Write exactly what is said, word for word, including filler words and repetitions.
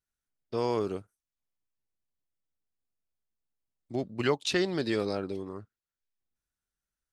Doğru. Bu blockchain mi diyorlardı bunu?